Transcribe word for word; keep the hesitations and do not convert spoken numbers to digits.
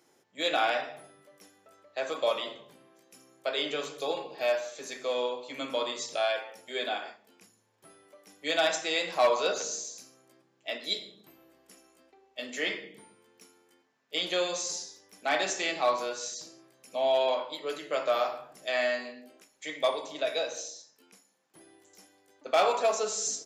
You and I have a body, but angels don't have physical human bodies like you and I. You and I stay in houses and eat and drink. Angels neither stay in houses nor eat roti prata and drink bubble tea like us. The Bible tells us